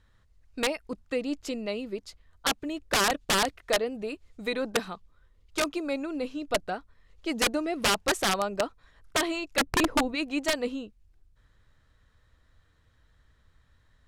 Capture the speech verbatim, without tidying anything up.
ਮੈਂ ਉੱਤਰੀ ਚੇਨੱਈ ਵਿੱਚ ਆਪਣੀ ਕਾਰ ਪਾਰਕ ਕਰਨ ਦੇ ਵਿਰੁੱਧ ਹਾਂ ਕਿਉਂਕਿ ਮੈਨੂੰ ਨਹੀਂ ਪਤਾ ਕੀ ਜਦੋਂ ਮੈਂ ਵਾਪਸ ਆਵਾਂਗਾ ਤਾਂ ਇਹ ਇਕੱਠੀ ਹੋਵੇਗੀ ਜਾਂ ਨਹੀਂ।